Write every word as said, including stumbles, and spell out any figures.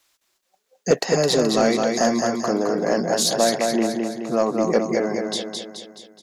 It has a light amber color and a slightly cloudy appearance.